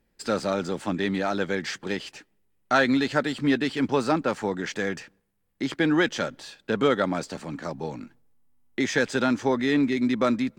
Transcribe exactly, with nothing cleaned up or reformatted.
Ist das also, von dem hier alle Welt spricht? Eigentlich hatte ich mir dich imposanter vorgestellt. Ich bin Richard, der Bürgermeister von Carbon. Ich schätze dein Vorgehen gegen die Banditen